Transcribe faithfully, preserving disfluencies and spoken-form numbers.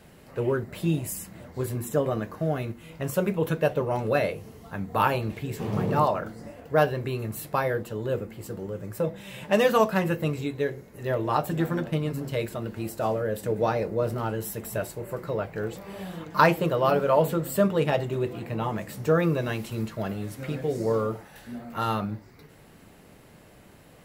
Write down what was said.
The word peace was instilled on the coin, and some people took that the wrong way. I'm buying peace with my dollar, rather than being inspired to live a peaceable living. So, and there's all kinds of things. You, there, there are lots of different opinions and takes on the peace dollar as to why it was not as successful for collectors. I think a lot of it also simply had to do with economics. During the nineteen twenties, people were um,